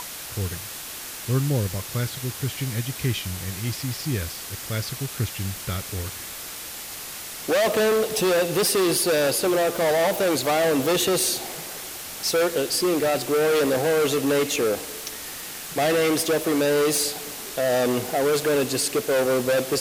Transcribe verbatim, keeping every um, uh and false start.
Recording. Learn more about Classical Christian Education and A C C S at classical christian dot org. Welcome to, uh, this is a seminar called All Things Vile and Vicious, Seeing God's Glory and the Horrors of Nature. My name's Jeffrey Mays. Um, I was going to just skip over, but this